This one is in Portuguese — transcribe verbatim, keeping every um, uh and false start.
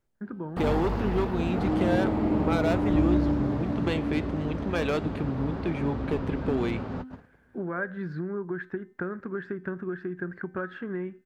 Muito bom. Que é outro jogo indie que é maravilhoso, muito bem feito, muito melhor do que muito jogo que é triplo A. O Hades um eu gostei tanto, gostei tanto, gostei tanto que eu platinei.